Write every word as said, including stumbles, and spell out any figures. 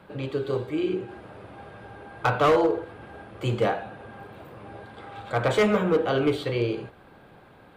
ditutupi atau tidak. Kata Syekh Mahmud Al-Misri,